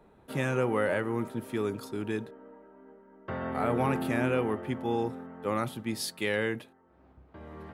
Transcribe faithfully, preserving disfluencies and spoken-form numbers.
Canada where everyone can feel included. I want a Canada where people don't have to be scared